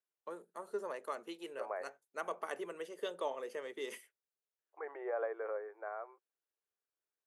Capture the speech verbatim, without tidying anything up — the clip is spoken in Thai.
อ๋ออ๋อคือสมัยก่อนพี่กินแบบนน้ำประปาที่มันไม่ใช่เครื่องกรองเลยใช่ไหมพี่ไม่มีอะไรเลยน้ำ